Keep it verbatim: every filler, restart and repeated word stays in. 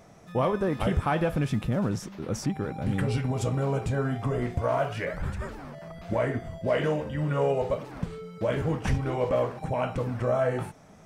Why would they keep I, high-definition cameras a secret? I because mean, it was a military-grade project. Why? Why don't you know about? Why don't you know about quantum drive?